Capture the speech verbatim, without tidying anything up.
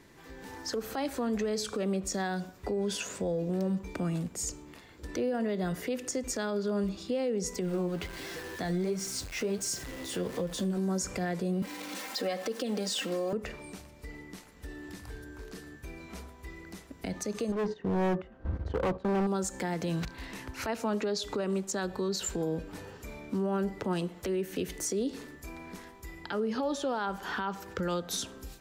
So five hundred square meter goes for one point three hundred fifty thousand. Here is the road that leads straight to Autonomous Garden. So we are taking this road. We are taking this road to Autonomous Garden. five hundred square meter goes for one point three five zero. And we also have half plots.